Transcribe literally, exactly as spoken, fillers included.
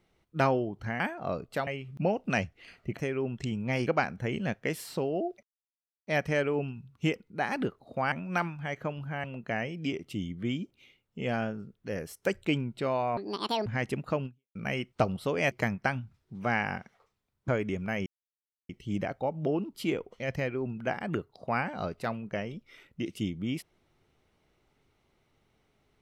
đầu thá ở trong mốt này thì Ethereum thì ngay các bạn thấy là cái số Ethereum hiện đã được khóa năm hai không hai không cái địa chỉ ví để staking cho hai chấm không. Nay tổng số E càng tăng và thời điểm này thì đã có bốn triệu Ethereum đã được khóa ở trong cái địa chỉ ví